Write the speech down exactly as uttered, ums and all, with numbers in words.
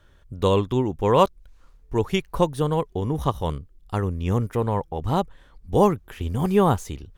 দলটোৰ ওপৰত প্ৰশিক্ষকজনৰ অনুশাসন আৰু নিয়ন্ত্ৰণৰ অভাৱ বৰ ঘৃণনীয় আছিল